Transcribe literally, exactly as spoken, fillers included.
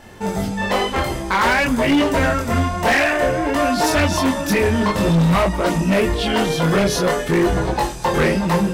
I remember very sensitive to Mother Nature's recipe, bringing